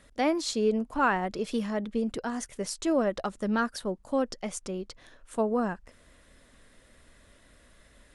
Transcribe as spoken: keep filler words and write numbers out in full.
Then she inquired if he had been to ask the steward of the Maxwell Court estate for work.